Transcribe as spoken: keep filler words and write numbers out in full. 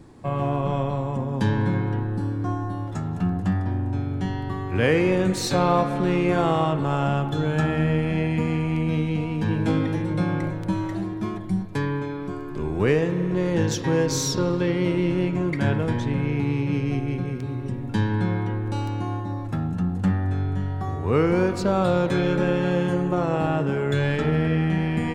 Laying softly on my brain, the wind is whistling a melody, words are driven by the rain.